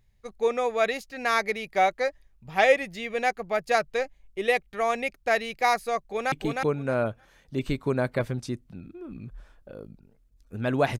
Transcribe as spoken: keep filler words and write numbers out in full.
कोनो वरिष्ठ नागरिकक भरि जीवनक बचत इलेक्ट्रॉनिक तरीकासँ कोना कोना لكي يكون هناك فهمتي لما الواحد